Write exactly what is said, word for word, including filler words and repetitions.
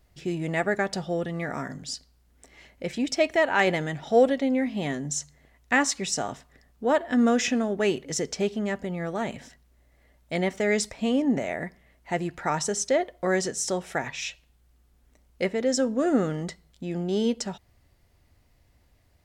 who you never got to hold in your arms. If you take that item and hold it in your hands, ask yourself, what emotional weight is it taking up in your life? And if there is pain there, have you processed it or is it still fresh? If it is a wound, you need to